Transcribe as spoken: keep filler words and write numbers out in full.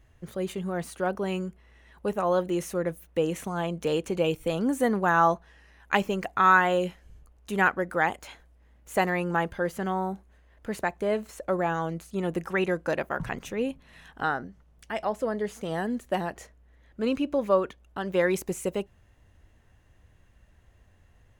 inflation who are struggling with all of these sort of baseline day-to-day things. And while I think I do not regret centering my personal perspectives around, you know, the greater good of our country, um, I also understand that many people vote on very specific